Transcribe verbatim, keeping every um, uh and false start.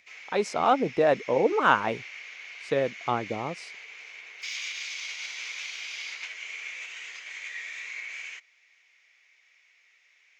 I saw the dead Omai, said Argos.